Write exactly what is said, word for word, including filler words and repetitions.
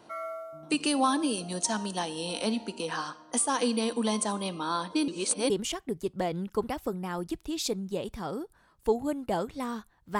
Pike Wani nhiều cha mi lại eri Pike ha. Sa ai này ulan chào này mà nên kiểm soát được dịch bệnh cũng đã phần nào giúp thí sinh dễ thở, phụ huynh đỡ lo và